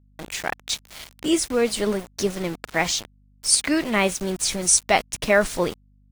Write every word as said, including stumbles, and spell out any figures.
trudge. These words really give an impression. Scrutinize means to inspect carefully.